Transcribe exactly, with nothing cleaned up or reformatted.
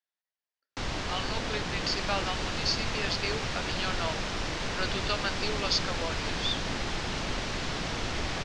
El nucli principal del municipi es diu Avinyó Nou, però tothom en diu Les Cabòries.